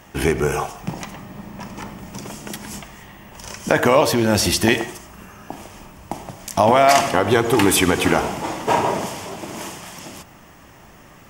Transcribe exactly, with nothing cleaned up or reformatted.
Weber. D'accord, si vous insistez. Au revoir. À bientôt, monsieur Matula.